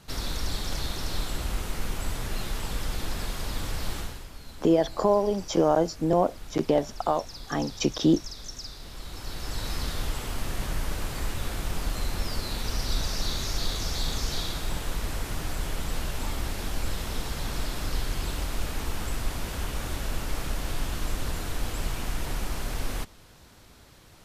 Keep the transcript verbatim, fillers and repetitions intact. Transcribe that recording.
They are calling to us not to give up and to keep.